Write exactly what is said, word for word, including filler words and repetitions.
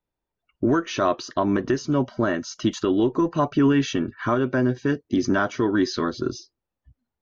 Workshops on medicinal plants teach the local population how to benefit these natural resources.